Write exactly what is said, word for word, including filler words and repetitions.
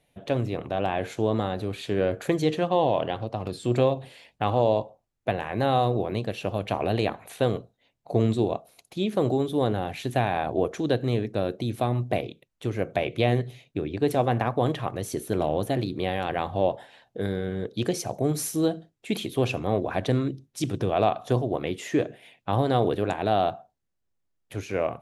正经的来说嘛，就是春节之后，然后到了苏州，然后本来呢，我那个时候找了两份工作。第一份工作呢是在我住的那个地方北，就是北边有一个叫万达广场的写字楼，在里面啊，然后嗯，一个小公司，具体做什么我还真记不得了，最后我没去。然后呢，我就来了，就是